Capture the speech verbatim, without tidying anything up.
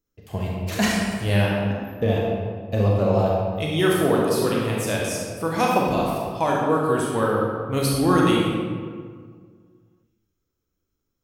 point. Yeah. Yeah, I love that a lot. In year four, the Sorting Hat says, for Hufflepuff, hard workers were most worthy